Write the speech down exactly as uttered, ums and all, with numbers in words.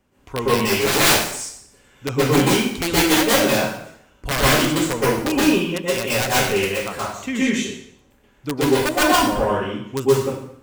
proteinaceous. The Houdini Calypso party was for clean and anti-Vedic constitution. The Reform Party was the